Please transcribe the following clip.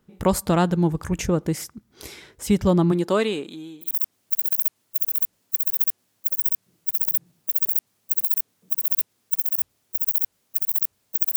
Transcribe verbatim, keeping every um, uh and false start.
Просто радимо викручувати світло на моніторі і...